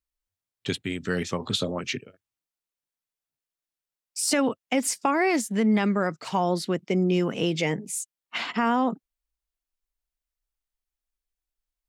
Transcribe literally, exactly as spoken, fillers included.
just be very focused on what you're doing. So as far as the number of calls with the new agents, how